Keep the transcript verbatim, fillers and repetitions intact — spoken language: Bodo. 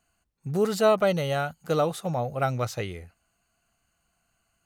बुरजा बायनाया गोलाव समाव रां बासायो।